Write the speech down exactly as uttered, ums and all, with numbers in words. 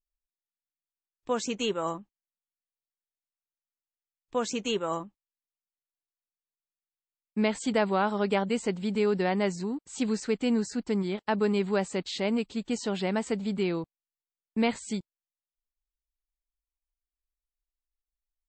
Positivo. Positivo. Merci d'avoir regardé cette vidéo de Hanazu. Si vous souhaitez nous soutenir, abonnez-vous à cette chaîne et cliquez sur j'aime à cette vidéo. Merci.